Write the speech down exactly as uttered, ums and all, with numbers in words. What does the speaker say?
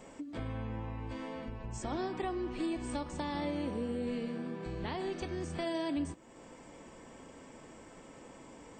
สอตรมเพียบสอกใสได้จันเสน